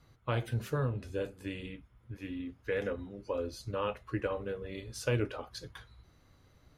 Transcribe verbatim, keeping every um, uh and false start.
I confirmed that the the venom was not predominantly cytotoxic.